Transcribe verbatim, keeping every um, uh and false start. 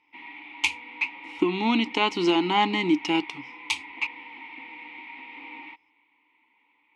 Thumuni tatu za nane ni tatu.